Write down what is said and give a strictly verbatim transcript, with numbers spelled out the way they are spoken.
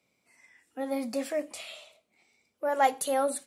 where there's different, where like tails